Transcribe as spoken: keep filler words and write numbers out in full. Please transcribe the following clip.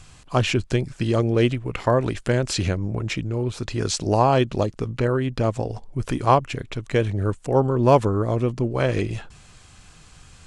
I should think the young lady would hardly fancy him when she knows that he has lied like the very devil, with the object of getting her former lover out of the way.